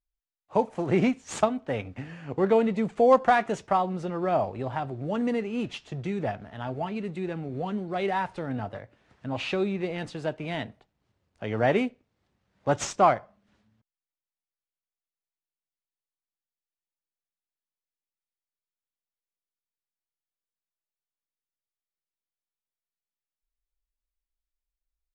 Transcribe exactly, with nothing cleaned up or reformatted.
hopefully something. We're going to do four practice problems in a row. You'll have one minute each to do them, and I want you to do them one right after another, and I'll show you the answers at the end. Are you ready? Let's start.